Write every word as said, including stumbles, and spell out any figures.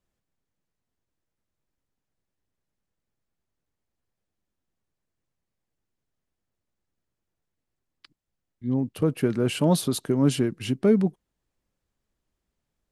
Donc toi, tu as de la chance parce que moi, j'ai j'ai pas eu beaucoup